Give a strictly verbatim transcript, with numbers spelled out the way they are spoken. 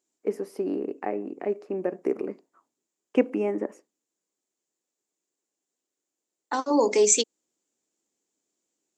Eso sí, hay, hay que invertirle. ¿Qué piensas? Ah, ok, sí.